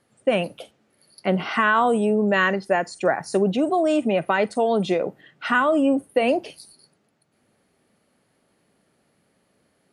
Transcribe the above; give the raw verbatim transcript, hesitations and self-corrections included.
think and how you manage that stress. So would you believe me if I told you how you think